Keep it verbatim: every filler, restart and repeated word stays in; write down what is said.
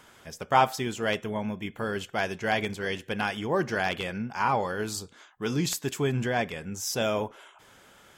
Yes, the prophecy was right. The one will be purged by the dragon's rage, but not your dragon, ours. Release the twin dragons. So